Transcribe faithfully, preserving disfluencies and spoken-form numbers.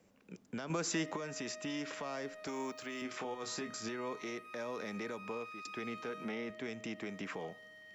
Number sequence is T five two three four six zero eight L and date of birth is twenty-third May twenty twenty-four.